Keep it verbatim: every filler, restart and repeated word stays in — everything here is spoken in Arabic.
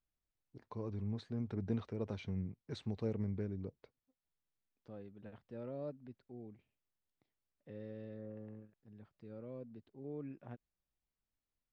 القائد المسلم، انت بتديني اختيارات عشان اسمه طاير من بالي دلوقتي. طيب الاختيارات بتقول آه الاختيارات بتقول